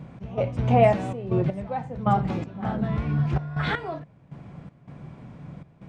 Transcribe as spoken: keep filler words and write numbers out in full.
hit K F C with an aggressive marketing plan. Hang on.